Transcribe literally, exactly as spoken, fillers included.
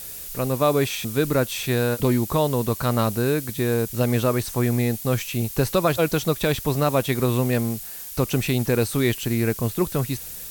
Planowałeś wybrać się do Yukonu, do Kanady, gdzie zamierzałeś swoje umiejętności testować, ale też no, chciałeś poznawać, jak rozumiem, to, czym się interesujesz, czyli rekonstrukcją historii.